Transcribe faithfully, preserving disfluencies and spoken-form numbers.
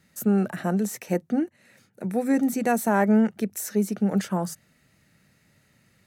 Handelsketten. Wo würden Sie da sagen, gibt es Risiken und Chancen?